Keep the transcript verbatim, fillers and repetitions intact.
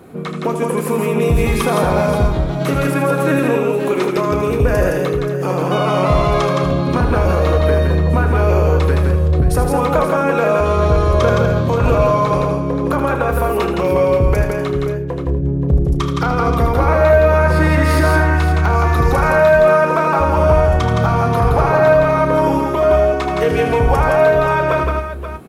wọ́n ti tún fún mi ní visa ibi tí wọ́n ti mú kò lè tán níbẹ̀. Má lọ bẹ̀, má lọ bẹ̀, sọ fún wọn ká má lọ bẹ̀, ó lọ ká má lọ fáwọn gbọ́ bẹ̀. Àwọn kan wáyé wá ṣiṣẹ́, àwọn kan wáyé wá báwo, àwọn kan wáyé wá mú gbó, èmi mo wáyé.